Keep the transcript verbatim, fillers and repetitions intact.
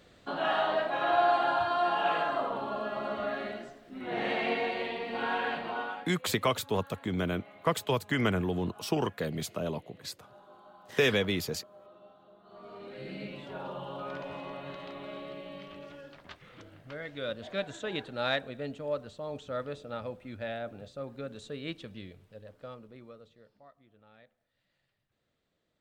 Yksi kaksituhattakymmenluvun surkeimmista elokuvista. T V viisi. Very good. It's good to see you tonight. We've enjoyed the song service, and I hope you have. And it's so good to see each of you that have come to be with us here at Parkview tonight.